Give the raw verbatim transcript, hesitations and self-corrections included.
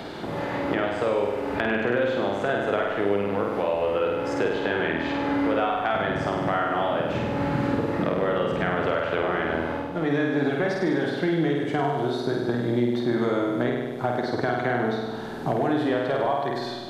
You know, so in a traditional sense, it actually wouldn't work well with a stitched image without having some prior knowledge of where those cameras are actually oriented. I mean, there's basically there's three major challenges that, that you need to uh, make high pixel count cameras. Uh, one is you have to have optics